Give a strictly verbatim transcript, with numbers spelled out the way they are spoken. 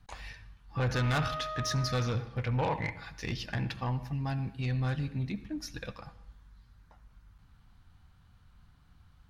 Heute Nacht beziehungsweise heute Morgen hatte ich einen Traum von meinem ehemaligen Lieblingslehrer.